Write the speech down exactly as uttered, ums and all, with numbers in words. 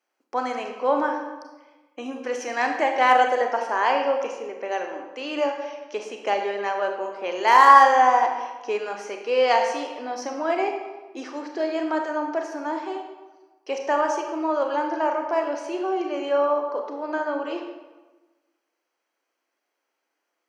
ponen en coma. Es impresionante, a cada rato le pasa algo, que si le pegaron un tiro, que si cayó en agua congelada, que no sé qué, así, no se muere. Y justo ayer matan a un personaje que estaba así como doblando la ropa de los hijos y le dio, tuvo un aneurisma.